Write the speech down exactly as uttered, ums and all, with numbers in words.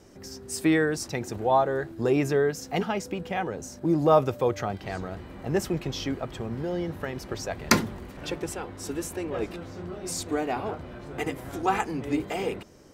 Spheres, tanks of water, lasers, and high-speed cameras. We love the Photron camera, and this one can shoot up to a million frames per second. Check this out. So this thing like spread out, and it flattened the egg.